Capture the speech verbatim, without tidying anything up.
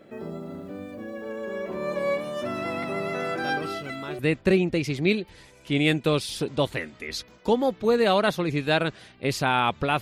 Más de treinta y seis mil quinientos docentes. ¿Cómo puede ahora solicitar esa plaza